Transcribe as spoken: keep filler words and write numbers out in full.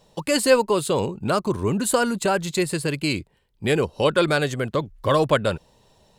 ఒకే సేవ కోసం నాకు రెండుసార్లు ఛార్జ్ చేసేసరికి నేను హోటల్ మేనేజ్మెంట్తో గొడవ పడ్డాను.